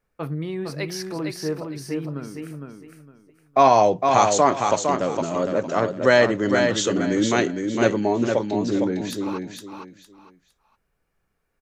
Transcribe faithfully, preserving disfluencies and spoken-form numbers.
of Muse exclusive Z-Move. Oh, pass. I fucking don't know. I rarely remember Sun and Moon, mate. Never mind the fucking Z-Moves.